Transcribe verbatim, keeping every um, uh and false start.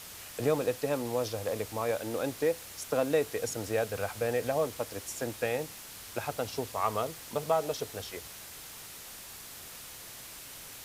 اليوم الاتهام الموجه لك معايا انه انت استغليتي اسم زياد الرحباني لهون فتره السنتين لحتى نشوف عمل، بس بعد ما شفنا شيء.